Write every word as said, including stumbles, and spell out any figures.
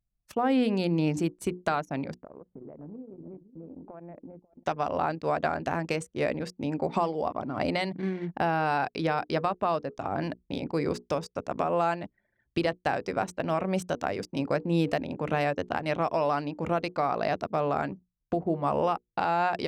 flyingin, niin sitten sit taas on just ollut silleen, no niin, nyt niin kun, nyt tavallaan tuodaan tähän keskiöön just niin kuin haluava nainen mm. ää, ja, ja vapautetaan niin kuin just tuosta tavallaan pidättäytyvästä normista tai just niin kuin, että niitä niin kuin räjäytetään ja ra- ollaan niin kuin radikaaleja tavallaan puhumalla ää,